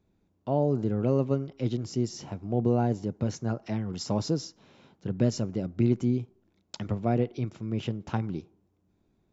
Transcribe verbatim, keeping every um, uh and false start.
All the relevant agencies have mobilised their personnel and resources to the best of their ability and provided information timely